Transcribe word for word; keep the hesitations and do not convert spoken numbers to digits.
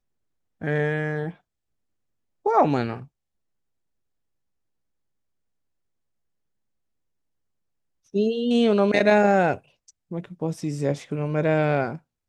É... Qual, mano? Sim, o nome era. Como é que eu posso dizer? Acho que o nome era.